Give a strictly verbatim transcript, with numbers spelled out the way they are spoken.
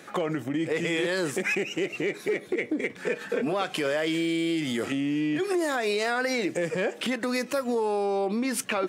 conflict yes mwakio ya irio imi ya yari kindu gitagwo miscal